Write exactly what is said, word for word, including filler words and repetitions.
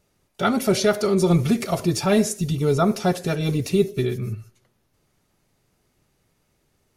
Damit verschärft er unseren Blick auf Details, die die Gesamtheit der Realität bilden.